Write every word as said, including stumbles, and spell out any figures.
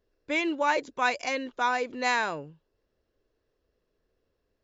Bin white by N five now.